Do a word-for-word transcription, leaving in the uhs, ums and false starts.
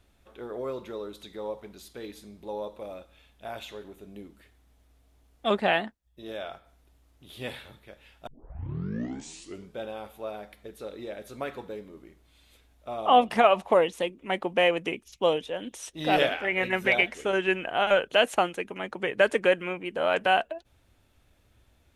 or oil drillers to go up into space and blow up a asteroid with a nuke. Okay. Yeah. Yeah. Okay. Uh, and Ben Affleck. It's a yeah. It's a Michael Bay movie. Um, oh, of course, like Michael Bay with the explosions. Gotta yeah, bring in exactly. a big explosion. Uh, that sounds like a Michael Bay. That's a good movie, though, I bet.